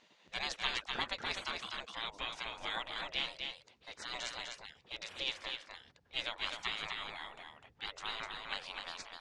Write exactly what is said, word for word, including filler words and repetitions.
It is past perfectly cyclone cloud both in word and deed. It's just now. It is not. Either way, or at trying making a